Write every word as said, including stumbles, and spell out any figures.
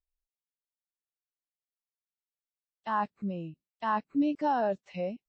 Acme Acme का अर्थ है